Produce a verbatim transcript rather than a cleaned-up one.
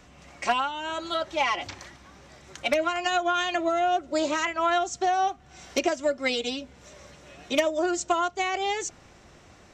Come look at it. Anybody want to know why in the world we had an oil spill? Because we're greedy. You know whose fault that is?